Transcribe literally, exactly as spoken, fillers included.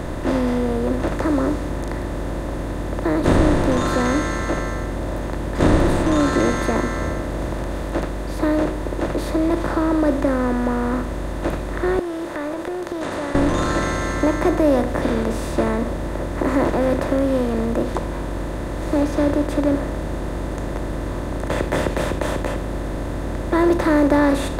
Dinleyelim. Tamam. Ben şunu diyeceğim. Şunu diyeceğim. Sen, sana kalmadı ama. Hayır, ben de bunu diyeceğim. Ne kadar akıllısın. Evet, öyleyimdir. Neyse, hadi içelim. Ben bir tane daha içtim.